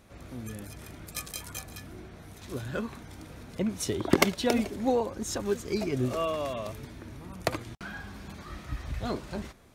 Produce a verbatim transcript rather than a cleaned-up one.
Oh, yeah. Well, empty? You're joking? What? Someone's eaten it. Oh. Oh.